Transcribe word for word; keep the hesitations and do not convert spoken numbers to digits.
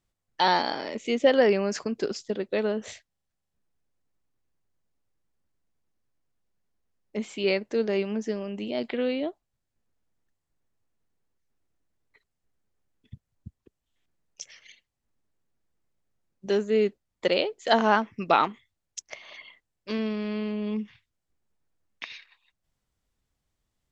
Ah, sí, esa la vimos juntos, ¿te recuerdas? Es cierto, la vimos en un día, creo yo. Dos de tres, ajá, va. Mm,